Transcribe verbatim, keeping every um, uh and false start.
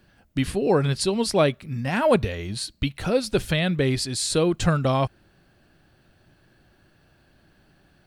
before. And it's almost like nowadays, because the fan base is so turned off